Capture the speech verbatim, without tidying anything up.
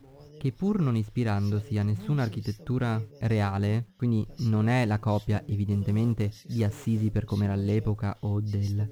che pur non ispirandosi a nessuna architettura reale, quindi non è la copia evidentemente di Assisi per come era all'epoca o del